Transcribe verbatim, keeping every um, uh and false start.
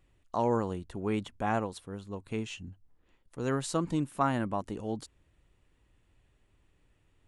hourly to wage battles for his location, for there was something fine about the old